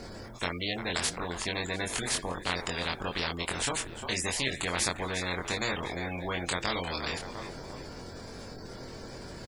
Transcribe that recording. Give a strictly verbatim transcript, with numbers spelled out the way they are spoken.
También de las producciones de Netflix por parte de la propia Microsoft. Es decir, que vas a poder tener un buen catálogo de